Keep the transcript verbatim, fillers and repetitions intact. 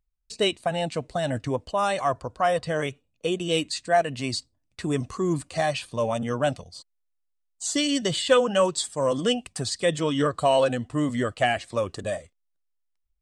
Estate Financial Planner to apply our proprietary eighty-eight strategies to improve cash flow on your rentals. See the show notes for a link to schedule your call and improve your cash flow today.